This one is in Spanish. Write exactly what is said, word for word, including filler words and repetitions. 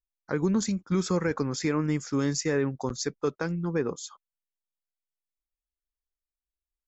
Algunos incluso reconocieron la influencia de un concepto tan novedoso.